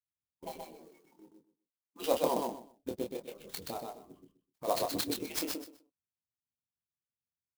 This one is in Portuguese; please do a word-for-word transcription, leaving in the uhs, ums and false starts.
Japão, dependendo do resultado, relação às experiências,